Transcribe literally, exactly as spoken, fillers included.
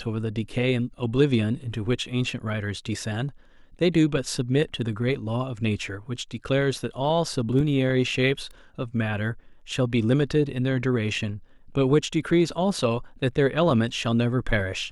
over the decay and oblivion into which ancient writers descend, they do but submit to the great law of nature, which declares that all sublunary shapes of matter shall be limited in their duration, but which decrees also that their elements shall never perish,